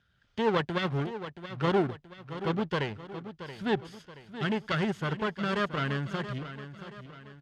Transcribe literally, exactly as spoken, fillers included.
तो वटवाघूळ, गरुड, कबुतरे, स्विफ्ट आणि काही सरपटणाऱ्या प्राण्यांसाठी